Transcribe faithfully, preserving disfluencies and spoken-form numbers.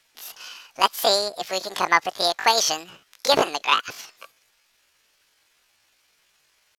Let's see if we can come up with the equation given the graph.